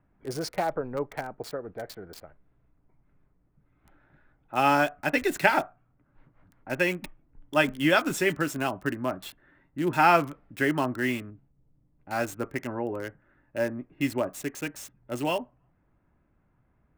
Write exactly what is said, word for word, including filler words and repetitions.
Is this cap or no cap? We'll start with Dexter this time. Uh, I think it's cap. I think, like, you have the same personnel pretty much. You have Draymond Green as the pick and roller, and he's what, six six as well?